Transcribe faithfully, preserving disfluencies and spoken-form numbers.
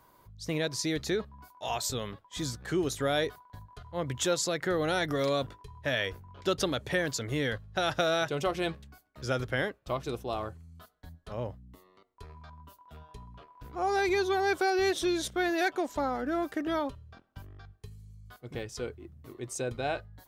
Sneaking out to see her too? Awesome. She's the coolest, right? I want to be just like her when I grow up. Hey, don't tell my parents I'm here. Haha. Don't talk to him. Is that the parent? Talk to the flower. Oh. All that gives my foundation is explain the echo flower. No one can know. Okay, so it, it said that,